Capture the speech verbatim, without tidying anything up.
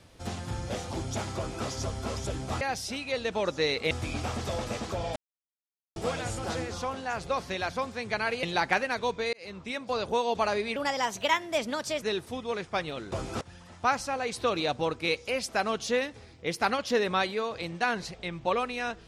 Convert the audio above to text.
Escucha con nosotros el... Ya sigue el deporte. En... Buenas noches, son las doce, las once en Canarias, en la cadena COPE, en tiempo de juego para vivir una de las grandes noches del fútbol español. Pasa la historia porque esta noche, esta noche de mayo, en Gdańsk, en Polonia,